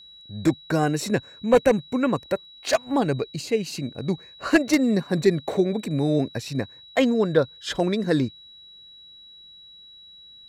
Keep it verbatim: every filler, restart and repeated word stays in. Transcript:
ꯗꯨꯀꯥꯟ ꯑꯁꯤꯅ ꯃꯇꯝ ꯄꯨꯝꯅꯃꯛꯇ ꯆꯞ ꯃꯥꯟꯅꯕ ꯏꯁꯩꯁꯤꯡ ꯑꯗꯨ ꯍꯟꯖꯤꯟ ꯍꯟꯖꯤꯟ ꯈꯣꯡꯕꯒꯤ ꯃꯋꯣꯡ ꯑꯁꯤꯅ ꯑꯩꯉꯣꯟꯗ ꯁꯥꯎꯅꯤꯡꯍꯜꯂꯤ꯫